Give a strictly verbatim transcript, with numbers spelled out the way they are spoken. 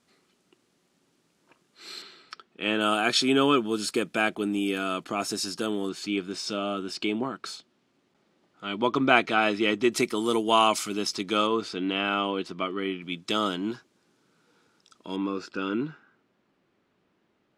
And uh, actually, you know what? We'll just get back when the uh, process is done. We'll see if this uh, this game works. All right, welcome back, guys. Yeah, it did take a little while for this to go, so now it's about ready to be done. Almost done.